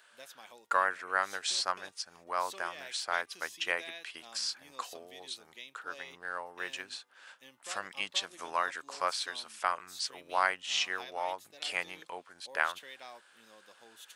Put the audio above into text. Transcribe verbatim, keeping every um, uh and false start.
guarded around their summits and well down their sides by jagged peaks and cols and curving mural ridges. From each of the larger clusters of fountains, a wide sheer walled canyon opens down